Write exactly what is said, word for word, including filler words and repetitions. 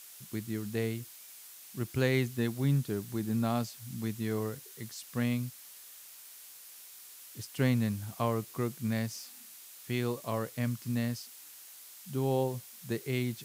with your day. Replace the winter within us with your spring, straighten our crookedness, fill our emptiness, dull the age